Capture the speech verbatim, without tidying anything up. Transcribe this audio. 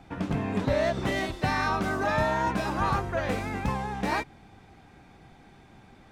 You led me down the road to heartbreak.